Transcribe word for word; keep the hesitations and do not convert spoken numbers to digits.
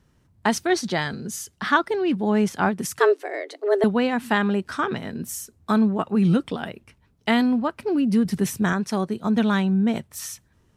As first gens, how can we voice our discomfort with the way our family comments on what we look like? And what can we do to dismantle the underlying myths